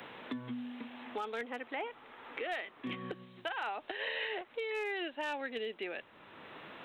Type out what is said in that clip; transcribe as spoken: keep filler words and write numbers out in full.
Want to learn how to play it? Good. So, here's how we're going to do it.